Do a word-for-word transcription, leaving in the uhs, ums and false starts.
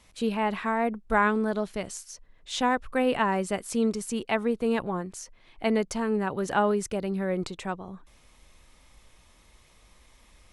She had hard, brown little fists, sharp gray eyes that seemed to see everything at once, and a tongue that was always getting her into trouble.